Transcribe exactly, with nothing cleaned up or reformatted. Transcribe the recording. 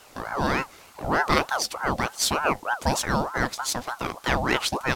Or, we're back in store by the summer, replace all our so we can, we're actually